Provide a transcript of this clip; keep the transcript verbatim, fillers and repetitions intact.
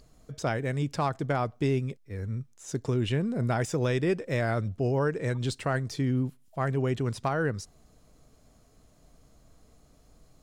website, and he talked about being in seclusion and isolated and bored and just trying to find a way to inspire himself.